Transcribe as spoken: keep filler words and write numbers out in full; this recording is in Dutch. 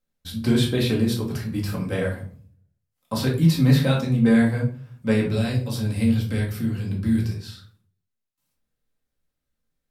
De specialist op het gebied van bergen. Als er iets misgaat in die bergen, ben je blij als er een Heresbergvuur in de buurt is.